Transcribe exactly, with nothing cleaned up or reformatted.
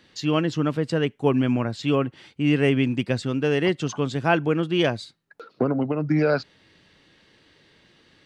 una fecha de conmemoración y de reivindicación de derechos. Concejal, buenos días. Bueno, muy buenos días.